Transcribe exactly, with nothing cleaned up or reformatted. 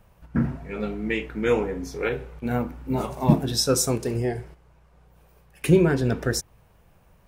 You're gonna make millions, right? No, no. Oh, I just saw something here. Can you imagine a person